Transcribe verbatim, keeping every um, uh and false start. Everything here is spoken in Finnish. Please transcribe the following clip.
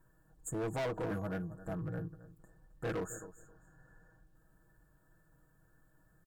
Se ei ole valkoihoinen tämmönen perus